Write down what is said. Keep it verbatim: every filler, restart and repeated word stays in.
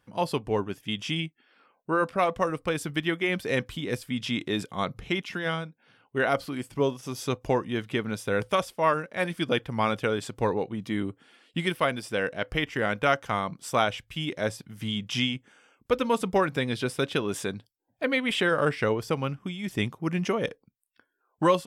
Also Board with V G. We're a proud part of Play Some Video Games, and P S V G is on Patreon. We're absolutely thrilled with the support you have given us there thus far, and if you'd like to monetarily support what we do, you can find us there at patreon.com slash PSVG. But the most important thing is just that you listen, and maybe share our show with someone who you think would enjoy it. We're also